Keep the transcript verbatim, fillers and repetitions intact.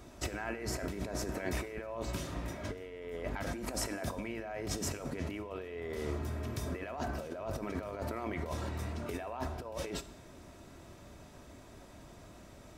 Nacionales, artistas extranjeros, eh, artistas en la comida, ese es el objetivo de, del Abasto, del Abasto Mercado Gastronómico. El Abasto es